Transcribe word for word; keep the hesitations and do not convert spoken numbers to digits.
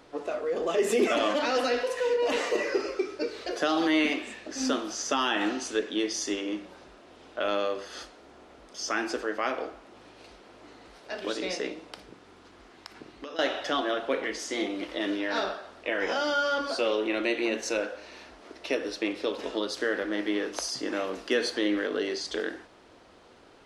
without realizing. Oh. I was like, what's going on? Tell me some signs that you see of signs of revival. What do you see? But like, tell me like what you're seeing in your oh. area. Um, so, you know, maybe it's a kid that's being filled with the Holy Spirit, or maybe it's, you know, gifts being released, or...